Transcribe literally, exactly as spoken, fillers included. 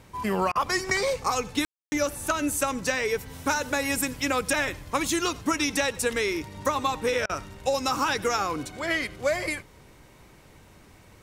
You robbing me? I'll give your son someday if Padme isn't, you know, dead. I mean, she looked pretty dead to me from up here on the high ground. Wait, wait.